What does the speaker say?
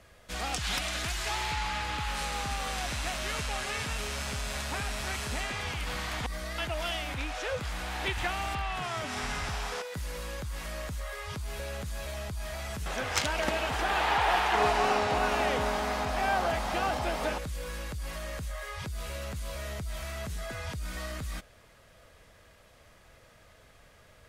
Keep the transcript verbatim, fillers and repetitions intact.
Can you believe it? Patrick Kane in the lane. He shoots. He scores. Center in a shot. Eric Gustafson.